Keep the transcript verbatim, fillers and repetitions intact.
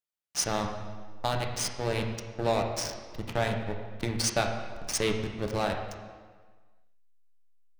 some unexplained plots to try and do stuff to save people's lives.